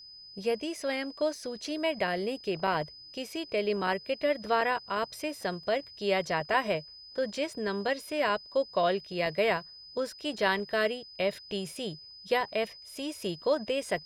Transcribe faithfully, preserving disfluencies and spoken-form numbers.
यदि स्वयं को सूची में डालने के बाद किसी टेलीमार्केटर द्वारा आपसे संपर्क किया जाता है, तो जिस नंबर से आपको कॉल किया गया, उसकी जानकारी एफ़ टी सी या एफ़ सी सी को दे सकते हैं।